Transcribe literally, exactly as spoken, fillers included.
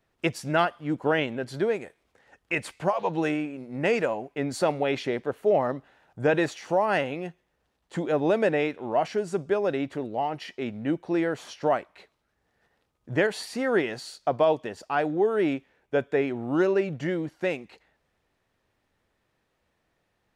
It's not Ukraine that's doing it. It's probably NATO in some way, shape, or form that is trying to eliminate Russia's ability to launch a nuclear strike. They're serious about this. I worry that they really do think